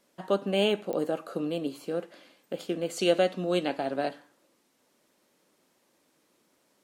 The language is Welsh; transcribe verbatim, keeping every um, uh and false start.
bod neb oedd o'r cwmni neithiwr, felly wnes i yfed mwy nag arfer.